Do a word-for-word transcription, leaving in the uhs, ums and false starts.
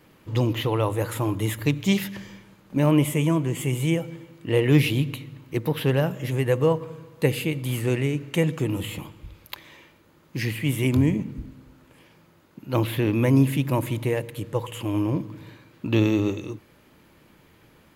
donc sur leur versant descriptif, mais en essayant de saisir la logique. Et pour cela, je vais d'abord tâcher d'isoler quelques notions. Je suis ému, dans ce magnifique amphithéâtre qui porte son nom, de